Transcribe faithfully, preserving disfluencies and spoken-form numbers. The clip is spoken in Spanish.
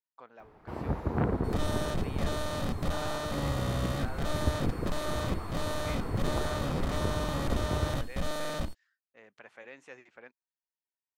con la vocación eh, preferencias diferentes